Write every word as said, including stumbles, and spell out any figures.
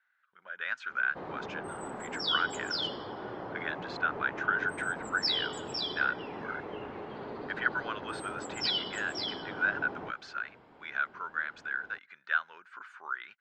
We might answer that question on a future broadcast. Again, just stop by treasure truth radio dot org. If you ever want to listen to this teaching again, you can do that at the website. We have programs there that you can download for free.